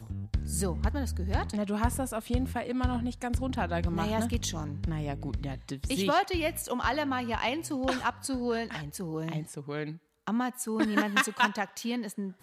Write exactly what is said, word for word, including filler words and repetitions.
So, hat man das gehört? Na, du hast das auf jeden Fall immer noch nicht ganz runter da gemacht. Naja, ne? Es geht schon. Naja, gut. Ja, ich wollte jetzt, um alle mal hier einzuholen, abzuholen, einzuholen. Einzuholen. Amazon, jemanden zu kontaktieren, ist ein